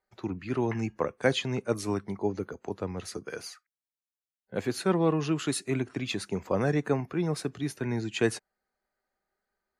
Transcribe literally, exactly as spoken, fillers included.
турбированный, прокачанный от золотников до капота Мерседес. Офицер, вооружившись электрическим фонариком, принялся пристально изучать